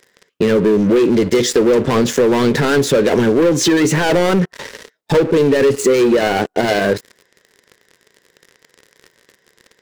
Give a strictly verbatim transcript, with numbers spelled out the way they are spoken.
You know, been waiting to ditch the Wilpons for a long time, so I got my World Series hat on, hoping that it's a uh, uh,